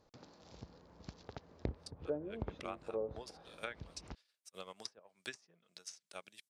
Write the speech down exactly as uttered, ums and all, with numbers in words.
geplant haben muss oder irgendwas, sondern man muss ja auch ein bisschen, und das, da bin ich